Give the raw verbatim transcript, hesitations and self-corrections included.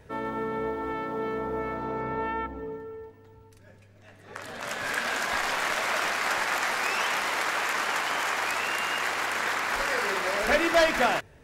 Kenny Baker.